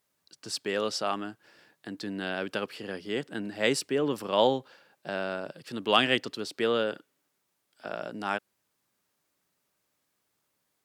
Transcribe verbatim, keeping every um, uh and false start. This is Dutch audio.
te spelen samen. En toen uh, heb ik daarop gereageerd. En hij speelde vooral... Uh, ik vind het belangrijk dat we spelen uh, naar